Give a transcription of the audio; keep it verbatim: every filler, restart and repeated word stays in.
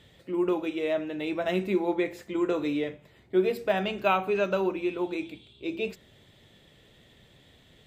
Exclude हो गई है, हमने नहीं बनाई थी वो भी एक्सक्लूड हो गई है, क्योंकि स्पैमिंग काफी ज्यादा हो रही है। लोग एक एक एक